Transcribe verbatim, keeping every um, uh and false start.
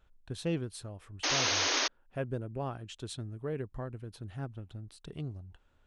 to save itself from starving, had been obliged to send the greater part of its inhabitants to England.